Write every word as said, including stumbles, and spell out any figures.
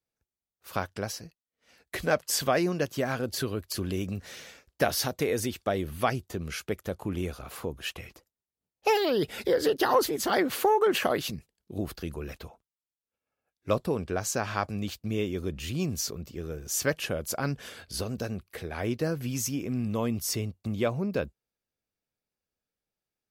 fragt Lasse. Knapp zweihundert Jahre zurückzulegen, das hatte er sich bei weitem spektakulärer vorgestellt. »Hey, ihr seht ja aus wie zwei Vogelscheuchen«, ruft Rigoletto. Lotte und Lasse haben nicht mehr ihre Jeans und ihre Sweatshirts an, sondern Kleider, wie sie im neunzehnten Jahrhundert